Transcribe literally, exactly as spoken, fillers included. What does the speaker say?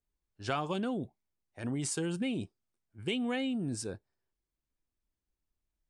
Jean Renault, Henry Sersney, Ving Rhames,